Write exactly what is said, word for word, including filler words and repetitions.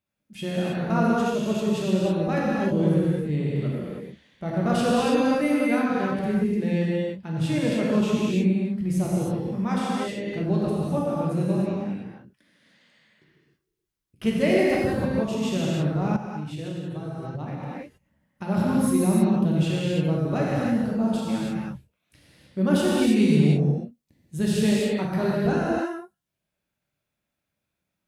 שההקמה הזאת של הקושי של אדם בבית מאוד אוהבת כלבים. וההקמה של אוהב ילדים גם אקטיבית לאנשים יש לה קושי עם כניסת אוכל. ממש כלבות הפכות, אבל זה לא העניין. כדי לטפל בקושי של הכלבה להישאר לבד בבית, אנחנו צילמנו אותה להישאר לבד בבית, אנחנו מקבלת שנייה. ומה שגילינו זה שהכלבה